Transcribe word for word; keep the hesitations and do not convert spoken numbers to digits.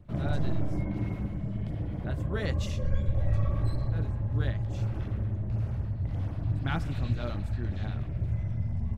That is... That's rich. That is rich. If Masky comes out, I'm screwed now.